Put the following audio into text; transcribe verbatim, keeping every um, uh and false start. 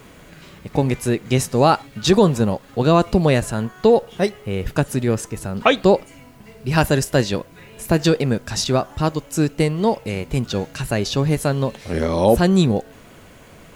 今月ゲストはジュゴンズの小川智也さんと、はいえー、深津亮介さんと、はい、リハーサルスタジオスタジオ M 柏パートにてんの、えー、店長笠井翔平さんのさんにんを